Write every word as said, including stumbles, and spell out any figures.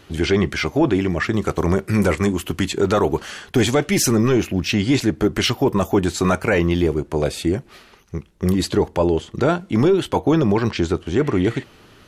движения пешехода или машине, которой мы должны уступить дорогу. То есть в описанном мною случае, если пешеход находится на крайней левой полосе из трех полос, да, и мы спокойно можем через эту зебру ехать.